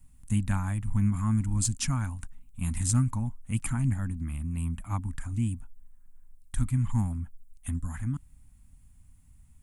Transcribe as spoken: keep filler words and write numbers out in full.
They died when Muhammad was a child, and his uncle, a kind-hearted man named Abu Talib, took him home and brought him up.